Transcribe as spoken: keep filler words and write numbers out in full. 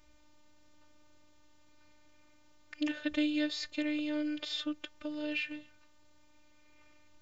Ходоевский район, суд положи.